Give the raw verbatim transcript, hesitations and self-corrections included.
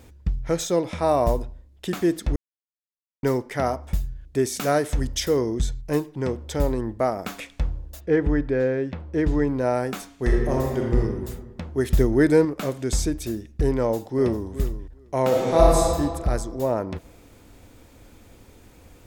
Hustle hard, keep it with no cap. This life we chose ain't no turning back. Every day, every night, we're on the move, with the rhythm of the city in our groove. Our hearts beat as one.